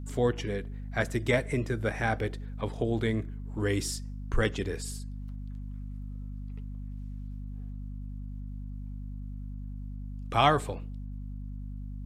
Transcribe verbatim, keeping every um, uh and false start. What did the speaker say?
fortunate as to get into the habit of holding race prejudice. Powerful.